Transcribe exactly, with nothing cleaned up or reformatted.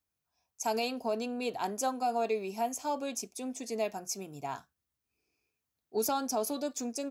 장애인 권익 및 안전 강화를 위한 사업을 집중 추진할 방침입니다. 우선 저소득 중증